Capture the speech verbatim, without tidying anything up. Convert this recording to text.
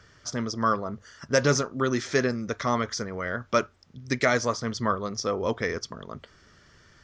His name is Merlin. That doesn't really fit in the comics anywhere, but the guy's last name's Merlin, so okay, it's Merlin.